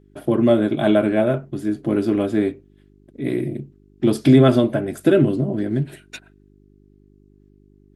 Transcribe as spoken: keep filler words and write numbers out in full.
forma de- alargada, pues es por eso lo hace, eh, los climas son tan extremos, ¿no? Obviamente.